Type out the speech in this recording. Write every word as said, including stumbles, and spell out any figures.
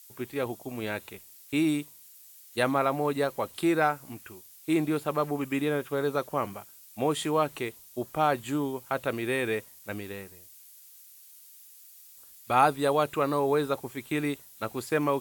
kupitia hukumu yake hii ya mara moja kwa kila mtu. Hii ndiyo sababu Biblia inatueleza kwamba moshi wake upaa juu hata milele na milele. Baadhi ya watu wanaoweza kufikiri na kusema